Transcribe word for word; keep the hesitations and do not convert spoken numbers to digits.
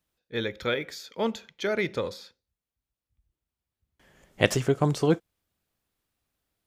Electra-X und Jarritos. Herzlich willkommen zurück